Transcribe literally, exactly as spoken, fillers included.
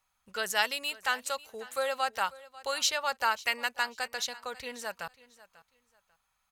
गजालींनी तांचो खूब वेळ वता, पयशे वता तेन्ना तांकां तशें कठीण जाता.